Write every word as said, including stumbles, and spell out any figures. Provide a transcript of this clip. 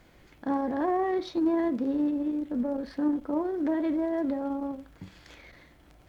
Araş nedir, bolsun kul bir bela.